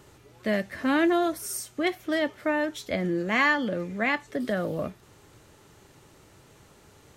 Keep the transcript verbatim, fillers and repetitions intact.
The colonel swiftly approached and loudly rapped the door.